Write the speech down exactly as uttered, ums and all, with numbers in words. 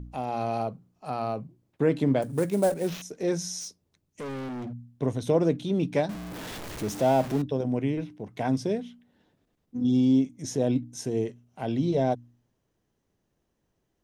a, a Breaking Bad. Breaking Bad es, es el profesor de química que está a punto de morir por cáncer y se, al- se alía